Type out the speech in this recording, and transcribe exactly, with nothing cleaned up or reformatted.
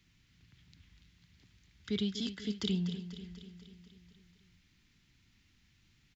Перейди к витрине.